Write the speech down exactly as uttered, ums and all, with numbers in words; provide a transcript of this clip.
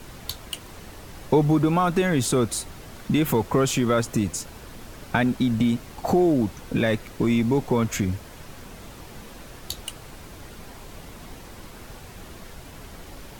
Obudu Mountain Resort dey for Cross River State and e dey cold like Oyibo country.